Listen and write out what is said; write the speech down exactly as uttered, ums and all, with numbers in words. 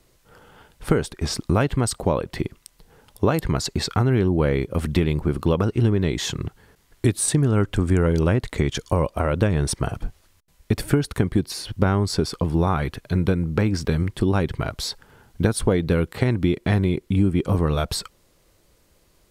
First is lightmass quality. Lightmass is an unreal way of dealing with global illumination. It's similar to Vireye light cage or Aradian's map. It first computes bounces of light and then bakes them to light maps. That's why there can't be any U V overlaps.